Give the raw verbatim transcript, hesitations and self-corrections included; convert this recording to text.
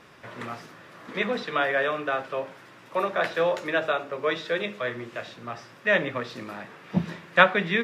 きます。美穂姉妹が読んだ後、この箇所を皆さんとご一緒にお読みいたします。では美穂姉妹、ひゃくじゅう